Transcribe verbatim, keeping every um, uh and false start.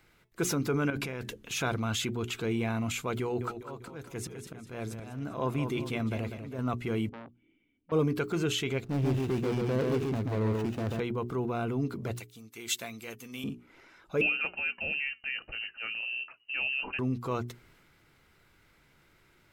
Köszöntöm Önöket, Sármási Bocskai János vagyok. A következő ötven percben a vidéki emberek mindennapjai, valamint a közösségek nehézségeibe és megvalósításaiba próbálunk betekintést engedni. Ha